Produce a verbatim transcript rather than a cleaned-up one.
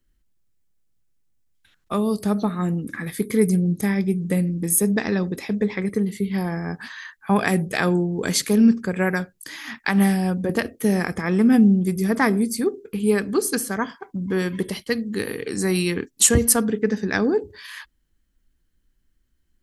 اه طبعا، على فكرة دي ممتعة جدا، بالذات بقى لو بتحب الحاجات اللي فيها عقد أو أشكال متكررة. أنا بدأت أتعلمها من فيديوهات على اليوتيوب. هي بص الصراحة ب- بتحتاج زي شوية صبر كده في الأول.